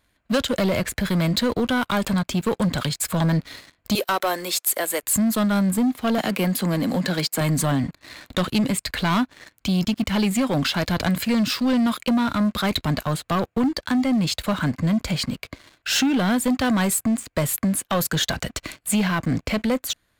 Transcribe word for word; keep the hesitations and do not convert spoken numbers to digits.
virtuelle Experimente oder alternative Unterrichtsformen, die aber nichts ersetzen, sondern sinnvolle Ergänzungen im Unterricht sein sollen. Doch ihm ist klar, die Digitalisierung scheitert an vielen Schulen noch immer am Breitbandausbau und an der nicht vorhandenen Technik. Schüler sind da meistens bestens ausgestattet. Sie haben Tablets,